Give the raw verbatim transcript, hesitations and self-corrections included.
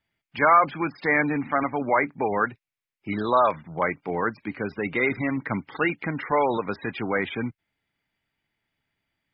Jobs would stand in front of a whiteboard. He loved whiteboards because they gave him complete control of a situation.